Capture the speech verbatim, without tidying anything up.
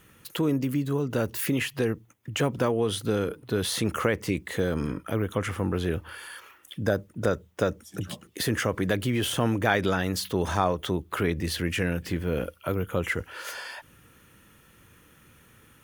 two individuals that finished their job. That was the the syncretic um, agriculture from Brazil. That that that Syntropy that give you some guidelines to how to create this regenerative uh, agriculture.